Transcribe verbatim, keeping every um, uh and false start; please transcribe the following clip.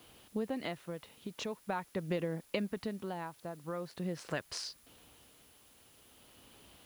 With an effort, he choked back the bitter, impotent laugh that rose to his lips.